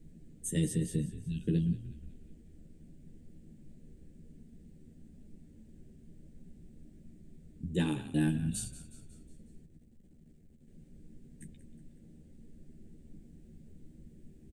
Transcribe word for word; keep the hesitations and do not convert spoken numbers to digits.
Sí, sí, sí, sí, sí, creo. Ya, ya.